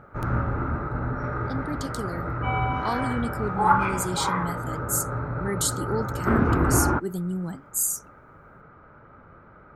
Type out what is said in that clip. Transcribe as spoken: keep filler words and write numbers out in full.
In particular, all Unicode normalization methods merge the old characters with the new ones.